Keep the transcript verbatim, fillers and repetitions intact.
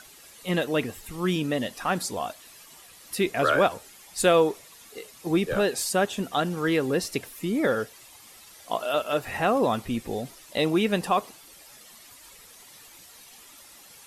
in a, like a three minute time slot too, as right. well. So we yeah. put such an unrealistic fear of hell on people. And we even talked